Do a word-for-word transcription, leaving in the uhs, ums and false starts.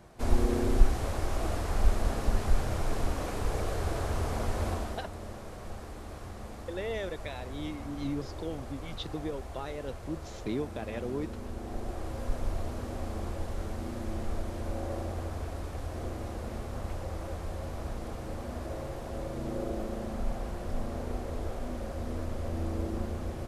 Lembra, cara? E, e os convites do meu pai era tudo seu, cara. Era oito.